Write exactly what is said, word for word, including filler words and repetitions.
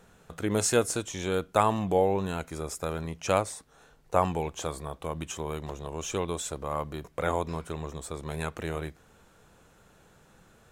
tri mesiace, čiže tam bol nejaký zastavený čas, tam bol čas na to, aby človek možno vošiel do seba, aby prehodnotil, možno sa zmenia priority.